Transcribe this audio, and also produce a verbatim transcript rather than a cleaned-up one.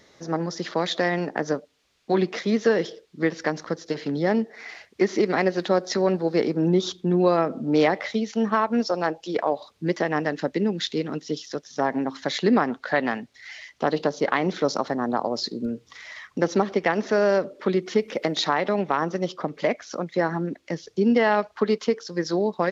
Also man muss sich vorstellen, also Polykrise, ich will das ganz kurz definieren, ist eben eine Situation, wo wir eben nicht nur mehr Krisen haben, sondern die auch miteinander in Verbindung stehen und sich sozusagen noch verschlimmern können, dadurch, dass sie Einfluss aufeinander ausüben. Und das macht die ganze Politikentscheidung wahnsinnig komplex. Und wir haben es in der Politik sowieso heute